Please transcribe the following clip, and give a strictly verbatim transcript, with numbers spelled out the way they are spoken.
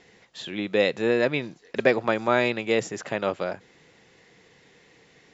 it's really bad uh I mean at the back of my mind I guess it's kind of uh